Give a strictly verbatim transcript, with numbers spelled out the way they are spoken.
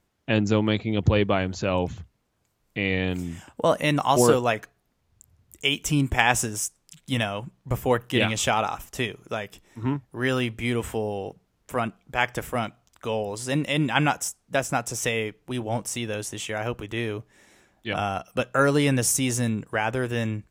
Enzo making a play by himself, and well, and also or, like eighteen passes, you know, before getting yeah. a shot off too. Like mm-hmm. really beautiful front back to front goals. And and I'm not. That's not to say we won't see those this year. I hope we do. Yeah. Uh, but early in the season, rather than